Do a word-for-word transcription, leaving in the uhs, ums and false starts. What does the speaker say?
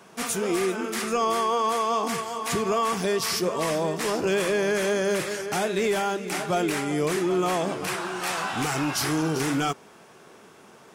تو این راه تو راه شعار علی ولی الله من جونم